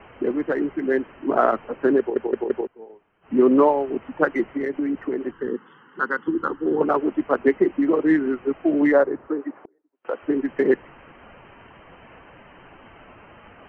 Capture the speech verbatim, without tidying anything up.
we can implement uh, sustainable. You know, the target here in twenty thirty. Like I told you, I would if I take it, you know, we are at twenty thirty.